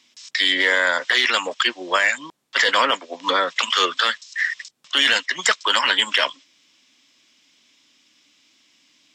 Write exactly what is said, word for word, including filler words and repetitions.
Thì đây là một cái vụ án có thể nói là một vụ thông thường thôi. Tuy là tính chất của nó là nghiêm trọng,